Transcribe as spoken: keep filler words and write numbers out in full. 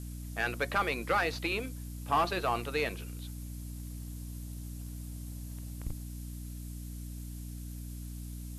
and becoming dry steam passes on to the engines.